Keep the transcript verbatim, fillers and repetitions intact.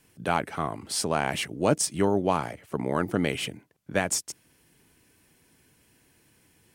dot com slash what's your why for more information. That's